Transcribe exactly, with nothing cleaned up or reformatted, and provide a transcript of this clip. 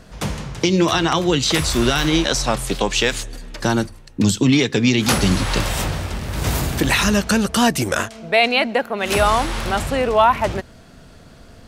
إنه أنا أول شيف سوداني أصهر في توب شيف، كانت مسؤولية كبيرة جدا جدا. في الحلقة القادمة بين يدكم اليوم مصير واحد من